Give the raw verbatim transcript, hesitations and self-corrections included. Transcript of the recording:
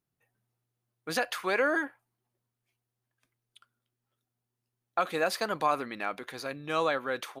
Was that Twitter? Okay, that's gonna bother me now because I know I read tw